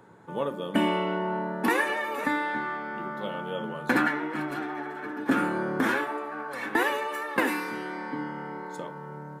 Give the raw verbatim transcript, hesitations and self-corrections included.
One of them, you can play on the other ones. So.